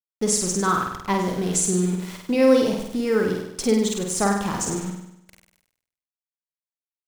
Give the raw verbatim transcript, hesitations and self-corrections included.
This was not, as it may seem, merely a theory tinged with sarcasm.